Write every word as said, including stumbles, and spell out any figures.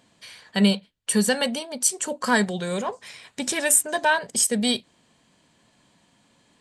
Hani çözemediğim için çok kayboluyorum. Bir keresinde ben işte bir